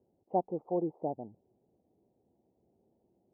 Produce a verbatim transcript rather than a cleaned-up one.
Chapter forty-seven.